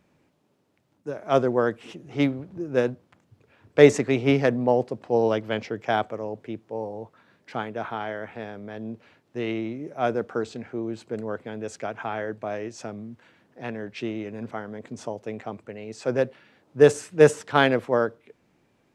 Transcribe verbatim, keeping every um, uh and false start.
the other work, he that basically he had multiple like venture capital people trying to hire him, and the other person who's been working on this got hired by some energy and environment consulting company. So that this this kind of work